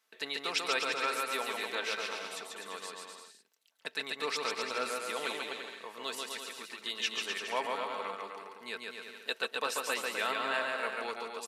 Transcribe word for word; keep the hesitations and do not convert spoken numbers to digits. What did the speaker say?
Это не то, что один раз сделали, дальше все приносит. Это не то, что один раз сделали, вносите какую-то денежку за рекламу. Нет, это постоянная работа.